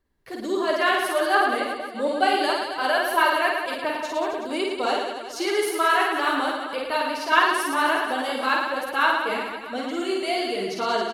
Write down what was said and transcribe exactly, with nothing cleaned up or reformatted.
दू हजार सोलह मे मुम्बई लग अरब सागरक एकटा छोट द्वीप पर शिव स्मारक नामक एकटा विशाल स्मारक बनयबाक प्रस्तावकेँ मंजूरी देल गेल छल।